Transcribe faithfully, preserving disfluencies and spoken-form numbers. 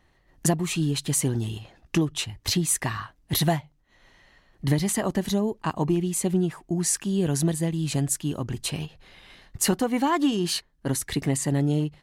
Zabuší ještě silněji, tluče, tříská, řve. Dveře se otevřou a objeví se v nich úzký, rozmrzelý ženský obličej. Co to vyvádíš? Rozkřikne se na něj,